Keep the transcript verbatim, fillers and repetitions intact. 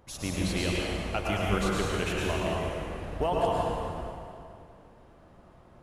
Steve Museum at the University of British Columbia. Welcome.